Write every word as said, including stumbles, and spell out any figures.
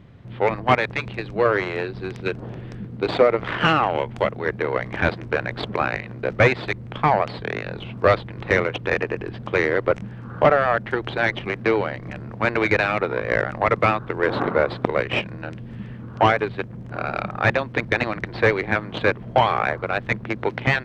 And what I think his worry is, is that the sort of how of what we're doing hasn't been explained. The basic policy, as Ruskin Taylor stated it, is clear, but what are our troops actually doing, and when do we get out of there, and what about the risk of escalation, and why does it, uh, I don't think anyone can say we haven't said why, but I think people can